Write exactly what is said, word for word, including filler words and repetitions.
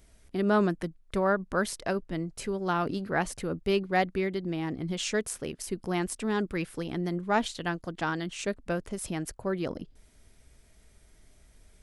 In a moment, the door burst open to allow egress to a big, red-bearded man in his shirt sleeves who glanced around briefly and then rushed at Uncle John and shook both his hands cordially.